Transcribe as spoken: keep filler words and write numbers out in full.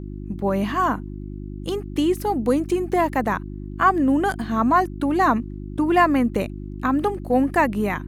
ᱵᱚᱭᱦᱟ, ᱤᱧ ᱛᱤᱥ ᱦᱚᱸ ᱵᱟᱹᱧ ᱪᱤᱱᱛᱟᱹ ᱟᱠᱟᱫᱟ ᱟᱢ ᱱᱩᱱᱟᱹᱜ ᱦᱟᱢᱟᱞ ᱛᱩᱞᱟᱹᱢ ᱛᱩᱞᱟ ᱢᱮᱱᱛᱮ ᱾ ᱟᱢ ᱫᱚᱢ ᱠᱚᱝᱠᱟ ᱜᱮᱭᱟ ᱾